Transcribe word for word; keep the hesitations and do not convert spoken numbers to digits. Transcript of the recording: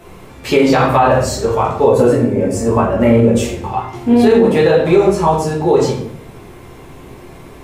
偏向发展迟缓，或者说是女儿迟缓的那一个区块，嗯、所以我觉得不用操之过急。